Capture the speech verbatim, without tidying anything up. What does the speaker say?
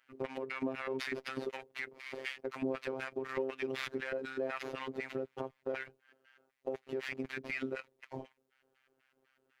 Det var morgon häromsistens och jag kommer ihåg att jag var här på radion och skulle läsa någonting från ett papper och jag fick inte till det.